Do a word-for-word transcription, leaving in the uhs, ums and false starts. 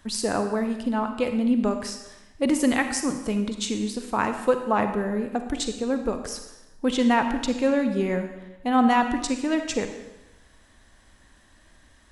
or so where he cannot get many books, it is an excellent thing to choose a five-foot library of particular books, which in that particular year and on that particular trip